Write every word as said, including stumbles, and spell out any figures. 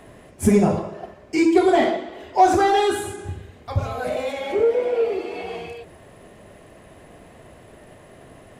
次のいっきょく目おしまいです。